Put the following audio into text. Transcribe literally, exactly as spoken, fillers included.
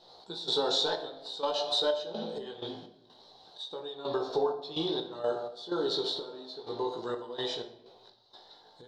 This is our second session in study number fourteen in our series of studies in the book of Revelation.